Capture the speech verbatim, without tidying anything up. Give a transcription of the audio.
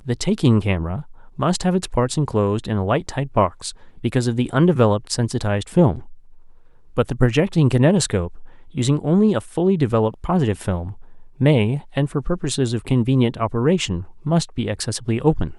The taking camera must have its parts enclosed in a light-tight box because of the undeveloped sensitized film. But the projecting kinetoscope, using only a fully developed positive film, may, and for purposes of convenient operation, must be accessibly open.